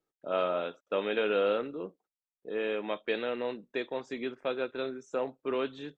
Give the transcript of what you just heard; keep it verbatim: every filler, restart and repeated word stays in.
ah, estão melhorando. É uma pena eu não ter conseguido fazer a transição pro digital.